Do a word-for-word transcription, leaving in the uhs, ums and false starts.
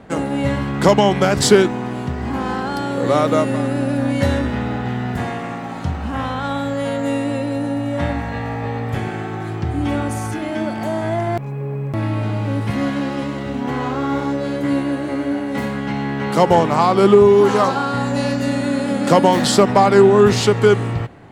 Come on, that's it. Come on, hallelujah. Come on, somebody worship him.